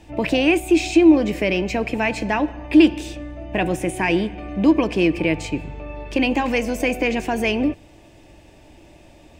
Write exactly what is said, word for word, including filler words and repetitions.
Porque esse estímulo diferente é o que vai te dar o clique para você sair do bloqueio criativo. Que nem talvez você esteja fazendo